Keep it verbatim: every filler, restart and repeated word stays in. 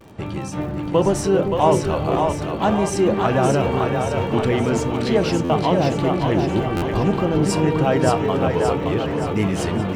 Babası Altaoğlu, annesi Alara. Utay'ımız iki yaşında al erkek Tayfun, pamuk ananısını Tayla ana baba bir, Deniz'in